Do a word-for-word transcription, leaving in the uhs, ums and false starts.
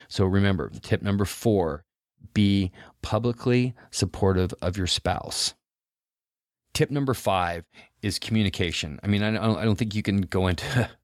So remember, tip number four, be publicly supportive of your spouse. Tip number five is communication. I mean, I don't, I don't think you can go into